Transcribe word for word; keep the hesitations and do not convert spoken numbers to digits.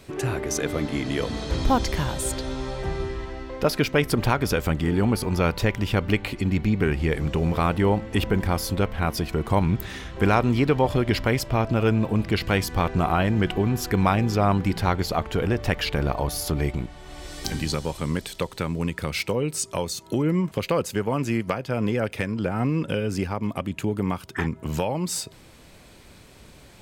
Tagesevangelium Podcast. Das Gespräch zum Tagesevangelium ist unser täglicher Blick in die Bibel hier im Domradio. Ich bin Carsten Döpp, herzlich willkommen. Wir laden jede Woche Gesprächspartnerinnen und Gesprächspartner ein, mit uns gemeinsam die tagesaktuelle Textstelle auszulegen. In dieser Woche mit Doktor Monika Stolz aus Ulm. Frau Stolz, wir wollen Sie weiter näher kennenlernen. Sie haben Abitur gemacht in Worms.